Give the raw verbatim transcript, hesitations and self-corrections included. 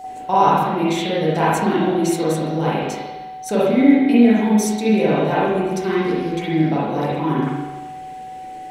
off and make sure that that's my only source of light. So if you're in your home studio, that would be the time that you would turn your bug light on.